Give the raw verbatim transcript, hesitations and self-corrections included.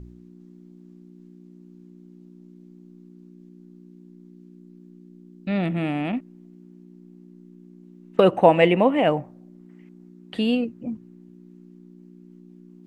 Uhum. Foi como ele morreu. Que.